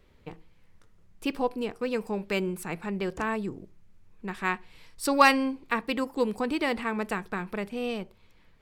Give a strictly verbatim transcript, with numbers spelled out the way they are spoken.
ที่พบเนี่ยก็ยังคงเป็นสายพันธุ์เดลต้าอยู่นะคะส่วนไปดูกลุ่มคนที่เดินทางมาจากต่างประเทศ